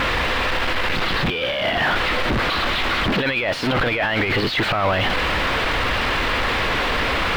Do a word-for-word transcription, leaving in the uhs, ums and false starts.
Yeah. Let me guess, it's not going to get angry because it's too far away.